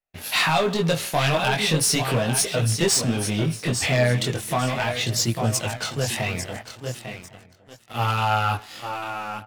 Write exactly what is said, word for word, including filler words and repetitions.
How did the final action sequence of this movie compare to the final action sequence of Cliffhanger? Uh, uh,